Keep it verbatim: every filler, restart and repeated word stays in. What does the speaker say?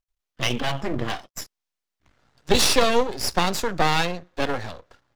I got the guts. This show is sponsored by BetterHelp.